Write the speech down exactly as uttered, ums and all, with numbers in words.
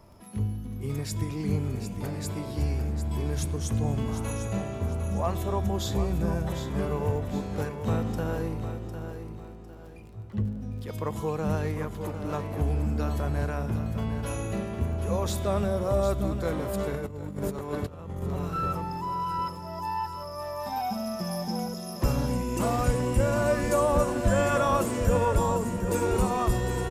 Είναι στη λίμνη, είναι στη γη, είναι στο στόμα. Ο άνθρωπος είναι νερό που περπατάει και προχωράει αφού πλακούντα τα νερά. Κι ως τα νερά του τελευταίου υδρότα πάει.